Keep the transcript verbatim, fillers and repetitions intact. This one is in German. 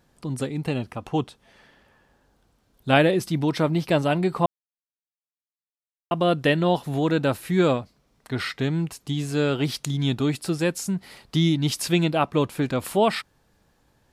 unser Internet kaputt. Leider ist die Botschaft nicht ganz angekommen, aber dennoch wurde dafür gestimmt, diese Richtlinie durchzusetzen, die nicht zwingend Uploadfilter vorschreibt,